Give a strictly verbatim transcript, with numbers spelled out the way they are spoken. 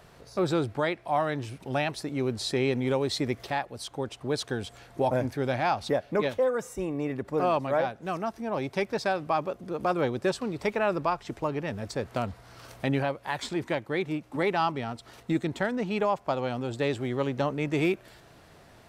Those those bright orange lamps that you would see, and you'd always see the cat with scorched whiskers walking uh, through the house. Yeah, no yeah. kerosene needed to put in. Oh my right? God, no, nothing at all. You take this out of the box. By the way, with this one, you take it out of the box, you plug it in. That's it, done. And you have actually you've got great heat, great ambiance. You can turn the heat off, by the way, on those days where you really don't need the heat.